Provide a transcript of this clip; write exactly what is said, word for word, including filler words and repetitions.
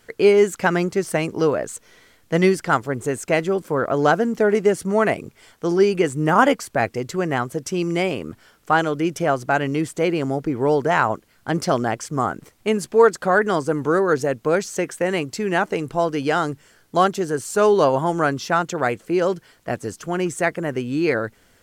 is coming to Saint Louis. The news conference is scheduled for eleven thirty this morning. The league is not expected to announce a team name. Final details about a new stadium won't be rolled out until next month. In sports, Cardinals and Brewers at Busch, sixth inning, two nothing. Paul DeJong launches a solo home run shot to right field. That's his twenty-second of the year.